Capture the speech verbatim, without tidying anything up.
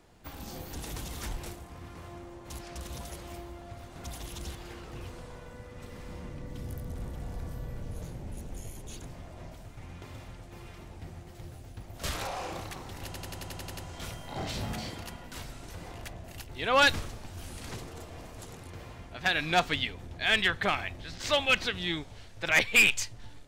You know what? I've had enough of you and your kind. Just so much of you that I hate.